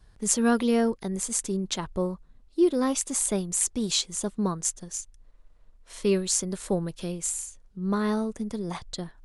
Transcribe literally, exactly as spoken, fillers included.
The Seraglio and the Sistine Chapel utilize the same species of monsters, fierce in the former case, mild in the latter.